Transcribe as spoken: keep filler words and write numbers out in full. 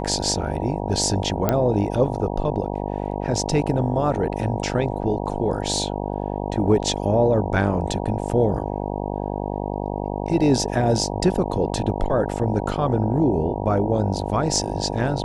society, the sensuality of the public has taken a moderate and tranquil course, to which all are bound to conform. It is as difficult to depart from the common rule by one's vices as